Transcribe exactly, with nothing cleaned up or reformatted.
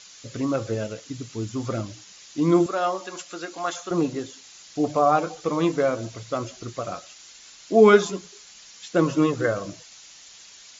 a primavera e depois o verão. E no verão temos que fazer com mais formigas, poupar para o inverno, para estarmos preparados. Hoje estamos no inverno.